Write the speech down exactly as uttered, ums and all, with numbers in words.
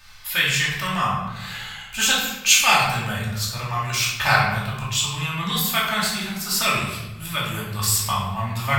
W fejsie kto ma. Przyszedł czwarty mail. Skoro mam już karmę, to potrzebuję mnóstwa końskich akcesoriów. Wywaliłem do spamu. Mam dwa